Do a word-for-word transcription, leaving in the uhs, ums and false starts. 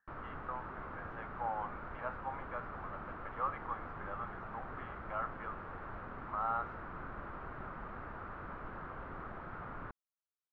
Chiquito, empecé con tiras cómicas como las del periódico, inspirado en Snoopy, Garfield, más